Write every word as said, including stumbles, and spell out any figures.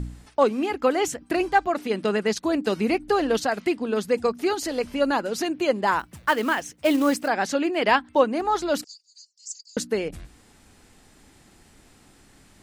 Hoy miércoles, treinta por ciento de descuento directo en los artículos de cocción seleccionados en tienda. Además, en nuestra gasolinera ponemos los coste.